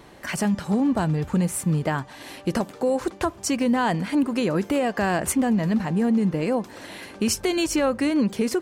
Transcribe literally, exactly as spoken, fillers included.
가장 더운 밤을 보냈습니다. 덥고 후텁지근한 한국의 열대야가 생각나는 밤이었는데요. 이 시드니 지역은 계속